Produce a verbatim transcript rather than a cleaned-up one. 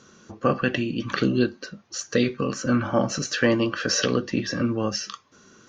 Property included stables and horses training facilities and was